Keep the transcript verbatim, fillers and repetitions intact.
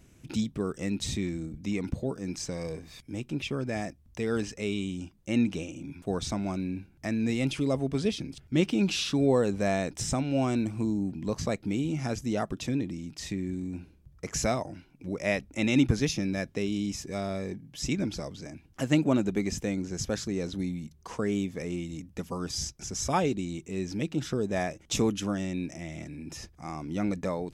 deeper into the importance of making sure that there's a end game for someone and the entry-level positions. Making sure that someone who looks like me has the opportunity to excel at in any position that they uh, see themselves in. I think one of the biggest things, especially as we crave a diverse society, is making sure that children and um, young adults